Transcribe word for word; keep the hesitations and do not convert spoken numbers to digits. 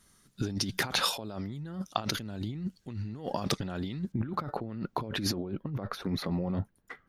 sind die Katecholamine, Adrenalin und Noradrenalin, Glucagon, Cortisol und Wachstumshormone.